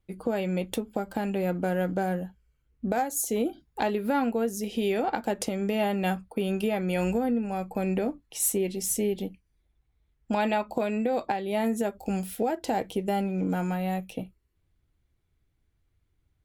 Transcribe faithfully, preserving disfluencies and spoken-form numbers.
ilikuwa imetupwa kando ya barabara. Basi alivaa ngozi hiyo akatembea na kuingia miongoni mwa kondoo kisirisiri. Mwana kondoo alianza kumfuata akidhani ni mama yake.